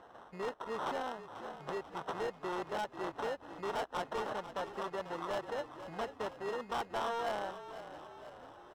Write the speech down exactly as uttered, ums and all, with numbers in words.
निष्ठा जे पिछले दो हजार तेईस मेरा अचल संपत्ति के मूल्य से महत्वपूर्ण वाधा है।